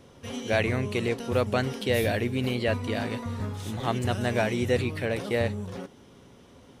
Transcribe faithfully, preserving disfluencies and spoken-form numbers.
गाड़ियों के लिए पूरा बंद किया है, गाड़ी भी नहीं जाती आगे। हमने अपना गाड़ी इधर ही खड़ा किया है।